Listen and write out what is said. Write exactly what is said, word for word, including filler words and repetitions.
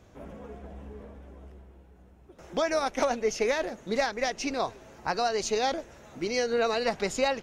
Bueno, acaban de llegar. Mirá, mirá, Chino, acaba de llegar. Vinieron de una manera especial.